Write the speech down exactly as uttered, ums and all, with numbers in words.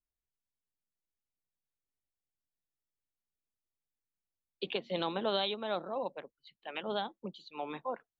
Y que si no me lo da, yo me lo robo, pero pues si usted me lo da, muchísimo mejor.